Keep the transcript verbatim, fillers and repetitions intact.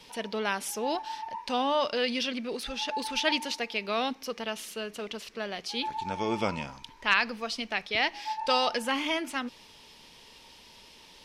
do lasu, to jeżeli by usłysza, usłyszeli coś takiego, co teraz cały czas w tle leci. Takie nawoływania. Tak, właśnie takie, to zachęcam